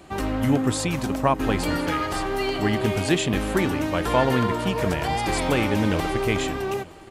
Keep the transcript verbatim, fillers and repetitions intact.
You will proceed to the prop placement phase, where you can position it freely by following the key commands displayed in the notification.